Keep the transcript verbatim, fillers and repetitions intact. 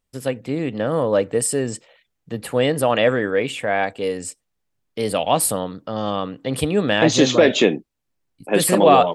It's like, dude, no, like this is the Twins on every racetrack is is awesome. Um, and can you imagine? And suspension like, has come well, along.